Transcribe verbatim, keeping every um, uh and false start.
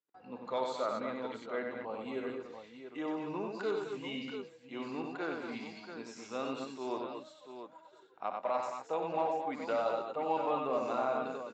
no calçamento ali perto do banheiro. Eu nunca vi, eu nunca vi, nesses anos todos, a praça tão mal cuidada, tão abandonada,